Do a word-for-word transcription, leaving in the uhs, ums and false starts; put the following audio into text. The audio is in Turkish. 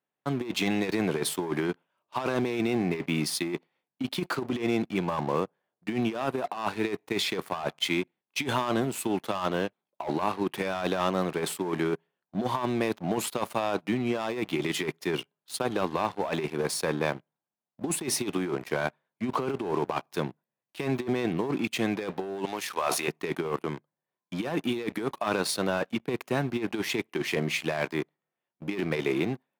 ve cinlerin Resulü, Harameynin Nebisi, iki kıblenin imamı, dünya ve ahirette şefaatçi, cihanın sultanı, Allahu Teala'nın Resulü, Muhammed Mustafa dünyaya gelecektir sallallahu aleyhi ve sellem. Bu sesi duyunca yukarı doğru baktım. Kendimi nur içinde boğulmuş vaziyette gördüm. Yer ile gök arasına ipekten bir döşek döşemişlerdi. Bir meleğin